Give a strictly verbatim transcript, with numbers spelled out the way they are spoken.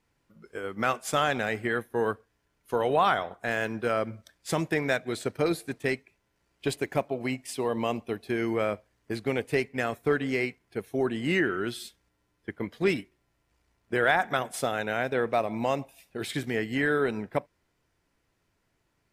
uh, Mount Sinai here for, for a while. And um, something that was supposed to take just a couple weeks or a month or two uh, is going to take now thirty-eight to forty years to complete. They're at Mount Sinai. They're about a month, or excuse me, a year and a couple